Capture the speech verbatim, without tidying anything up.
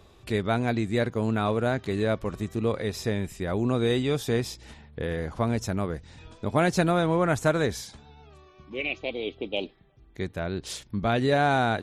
que van a lidiar con una obra que lleva por título Esencia. Uno de ellos es eh, Juan Echanove. Don Juan Echanove, muy buenas tardes. Buenas tardes, ¿qué tal? ¿Qué tal? Vaya,